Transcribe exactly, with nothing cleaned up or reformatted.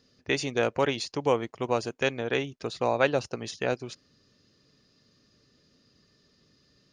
Esindaja Boris Dubovik lubas, et enne ehitusloa väljastamist jäädvustab